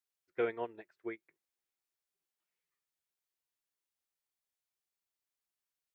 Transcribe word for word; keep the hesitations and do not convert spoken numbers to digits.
going on next week?